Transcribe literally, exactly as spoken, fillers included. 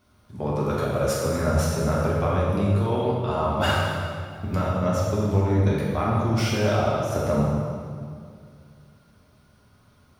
Bola to taká presklenená scéna pre pamätníkov a na, na spodu boli také vankúše a sa tam